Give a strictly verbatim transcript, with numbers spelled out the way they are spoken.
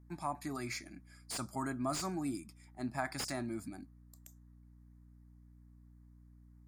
population supported Muslim League and Pakistan movement.